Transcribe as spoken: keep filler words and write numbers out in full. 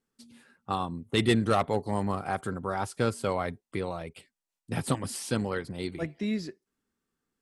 Um, they didn't drop Oklahoma after Nebraska, so I'd be like, that's almost similar as Navy. Like these,